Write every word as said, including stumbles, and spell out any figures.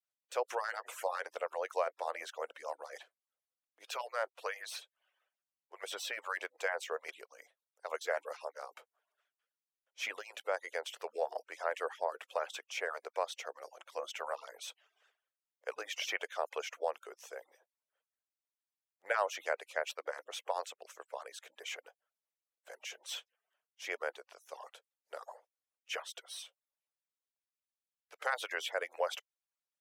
Tell Brian I'm fine and that I'm really glad Bonnie is going to be all right. Will you tell him that, please?" When Missus Seabury didn't answer immediately, Alexandra hung up. She leaned back against the wall behind her hard plastic chair in the bus terminal and closed her eyes. At least she'd accomplished one good thing. Now she had to catch the man responsible for Bonnie's condition. Vengeance. She amended the thought. No, justice. The passengers heading west